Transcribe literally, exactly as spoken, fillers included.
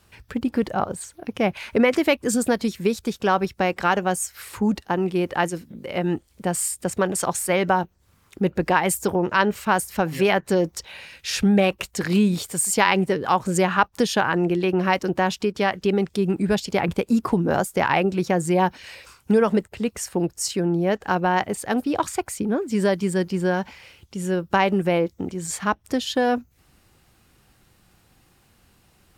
Pretty good aus. Okay. Im Endeffekt ist es natürlich wichtig, glaube ich, bei gerade was Food angeht, also ähm, dass, dass man es auch selber mit Begeisterung anfasst, verwertet, schmeckt, riecht. Das ist ja eigentlich auch eine sehr haptische Angelegenheit und da steht ja, dem entgegenüber steht ja eigentlich der E-Commerce, der eigentlich ja sehr nur noch mit Klicks funktioniert, aber ist irgendwie auch sexy, ne? Dieser, dieser, dieser, diese beiden Welten, dieses haptische